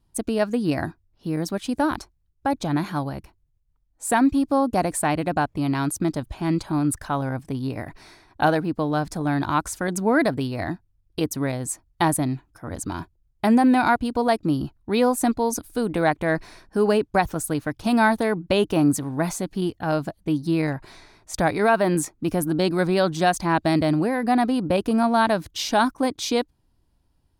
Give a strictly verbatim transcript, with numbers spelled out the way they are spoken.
Recipe of the Year, Here's What She Thought, by Jenna Helwig. Some people get excited about the announcement of Pantone's Color of the Year. Other people love to learn Oxford's Word of the Year. It's Riz, as in charisma. And then there are people like me, Real Simple's food director, who wait breathlessly for King Arthur Baking's Recipe of the Year. Start your ovens, because the big reveal just happened, and we're gonna be baking a lot of chocolate chip